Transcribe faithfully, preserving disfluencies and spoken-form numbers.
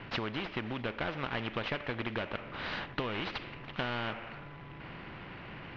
его действие будет доказано, а не площадка-агрегатор. То есть